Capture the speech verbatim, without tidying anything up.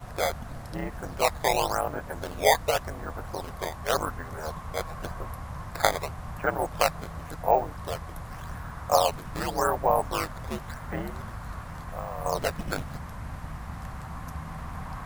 that you can duck all around it and then walk back into your facility. Don't ever do that. That's just a kind of a general practice. You should always practice. Uh, but be aware while birds take feed. Uh, that's been